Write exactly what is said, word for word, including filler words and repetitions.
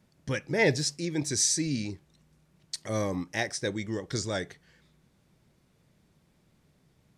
but man, just even to see um, acts that we grew up, because like